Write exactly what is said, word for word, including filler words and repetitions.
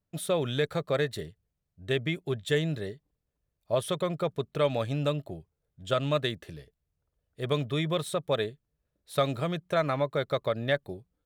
ଅଂଶ ଉଲ୍ଲେଖ କରେ ଯେ ଦେବୀ ଉଜ୍ଜୈନରେ ଅଶୋକଙ୍କ ପୁତ୍ର ମହିନ୍ଦଙ୍କୁ ଜନ୍ମ ଦେଇଥିଲେ ଏବଂ ଦୁଇ ବର୍ଷ ପରେ ସଂଘମିତ୍ରା ନାମକ ଏକ କନ୍ୟାକୁ